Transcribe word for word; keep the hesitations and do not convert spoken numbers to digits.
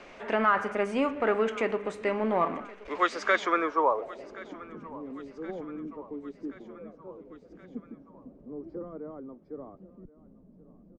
тринадцять разів перевищує допустиму норму. Ви хочете сказати, що ви не вживали? Ну, вчора, реально, вчора.